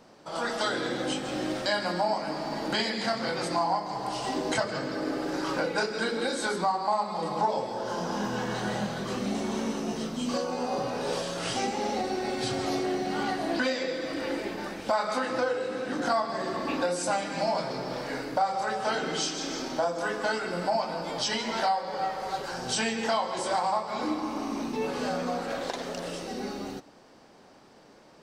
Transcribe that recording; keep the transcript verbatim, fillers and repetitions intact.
three thirty in the morning, me and Cuppy, this is my uncle, Cuppy. This is my mama's brother. By three thirty, you called me that same morning. By three thirty, by three thirty in the morning, Gene called me. Gene called me and said, "How